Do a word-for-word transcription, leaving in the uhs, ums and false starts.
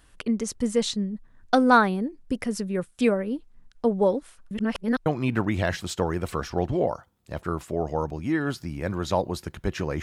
in disposition, a lion because of your fury, a wolf. I don't need to rehash the story of the First World War. After four horrible years, the end result was the capitulation